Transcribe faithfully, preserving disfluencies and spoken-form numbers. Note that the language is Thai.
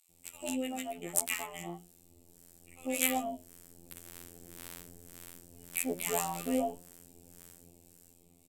พรุ่งนี้เป็นวันหยุดราชการนะรู้ยังหยุดยาวด้วย